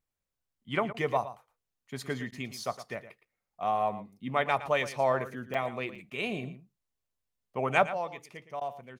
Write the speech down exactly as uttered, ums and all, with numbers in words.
you don't give up just because your team sucks dick. Um, you might not play as hard if you're down late in the game, but when that ball gets kicked off and there's